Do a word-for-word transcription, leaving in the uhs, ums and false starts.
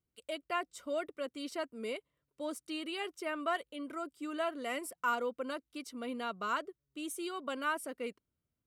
एकटा छोट प्रतिशतमे posterior chamber intraocular lens आरोपणक किछु महीना बाद पीसीओ बना सकैत।